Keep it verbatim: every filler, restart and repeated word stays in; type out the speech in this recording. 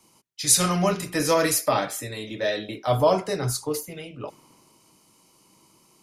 Ci sono molti tesori sparsi nei livelli, a volte nascosti nei blocchi.